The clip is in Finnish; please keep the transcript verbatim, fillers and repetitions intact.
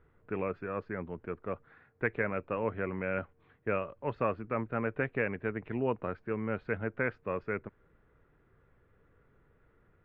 ammattilaisia asiantuntijoita, jotka tekee näitä ohjelmia ja, ja osaa sitä, mitä ne tekee, niin tietenkin luontaisesti on myös se, että ne testaa se, että